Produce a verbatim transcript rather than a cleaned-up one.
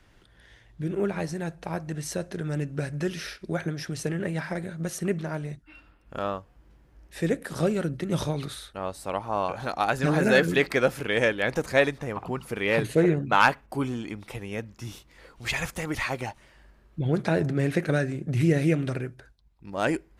بنقول عايزينها تعدي بالستر، ما نتبهدلش واحنا مش مستنيين اي حاجه، بس نبني عليه. اه. فليك غير الدنيا خالص. اه الصراحة احنا عايزين واحد زي خلانا فليك كده في الريال. يعني انت تخيل انت يكون في الريال حرفيا. معاك كل الامكانيات دي ومش عارف تعمل حاجة. ما هو انت، ما هي الفكره بقى، دي, دي هي هي مدرب. ما ايوه.